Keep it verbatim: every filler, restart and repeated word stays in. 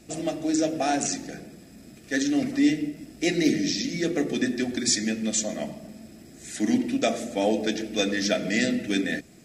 uma coisa básica, que é de não ter energia para poder ter o crescimento nacional, fruto da falta de planejamento energético.